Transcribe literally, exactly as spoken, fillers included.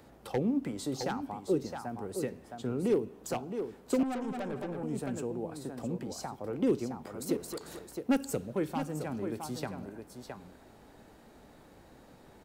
同比是下滑 二点三 percent， 是六兆。中央一般的公共预算收入啊，是同比下滑了 六点五 percent。那怎么会发生这样的一个迹象呢？